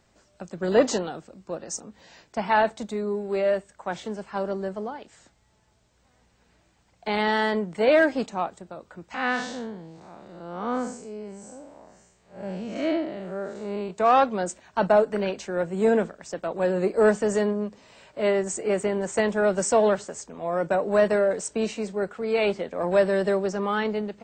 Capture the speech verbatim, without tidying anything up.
of the religion of Buddhism to have to do with questions of how to live a life. And there he talked about compassion, dogmas about the nature of the universe, about whether the Earth is in, is, is in the center of the solar system, or about whether species were created, or whether there was a mind independent